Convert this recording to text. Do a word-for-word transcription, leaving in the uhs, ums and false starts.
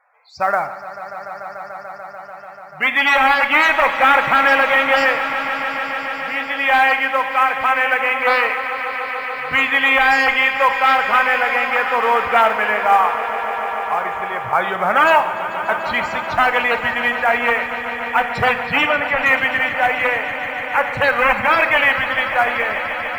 सड़क, बिजली आएगी तो कारखाने लगेंगे, बिजली आएगी तो कारखाने लगेंगे, बिजली आएगी तो कारखाने लगेंगे तो रोजगार मिलेगा। और इसलिए भाइयों बहनों, अच्छी शिक्षा के लिए बिजली चाहिए, अच्छे जीवन के लिए बिजली चाहिए, अच्छे रोजगार के लिए बिजली चाहिए।